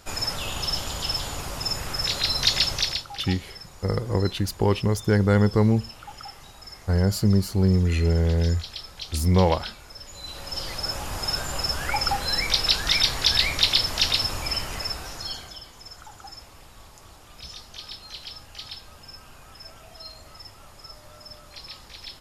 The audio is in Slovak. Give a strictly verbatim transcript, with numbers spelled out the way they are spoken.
väčších, o väčších spoločnostiach, dajme tomu. A ja si myslím, že znova.